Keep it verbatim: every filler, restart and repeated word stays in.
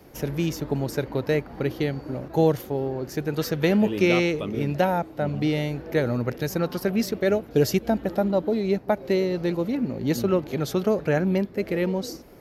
Servicios como Cercotec, por ejemplo, Corfo, etcétera. Entonces vemos que INDAP también, claro, no pertenece a nuestro servicio, pero, pero sí están prestando apoyo y es parte del gobierno. Y eso es lo que nosotros realmente queremos